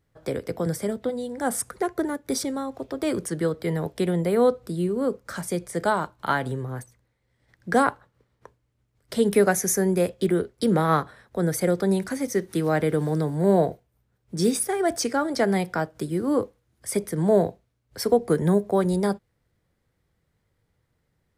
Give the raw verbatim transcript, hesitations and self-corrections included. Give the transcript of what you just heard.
ってる。で、このセロトニンが少なくなってしまうことでうつ病っていうのは起きるんだよっていう仮説があります。が、研究が進んでいる今、このセロトニン仮説って言われるものも実際は違うんじゃないかっていう説もすごく濃厚になって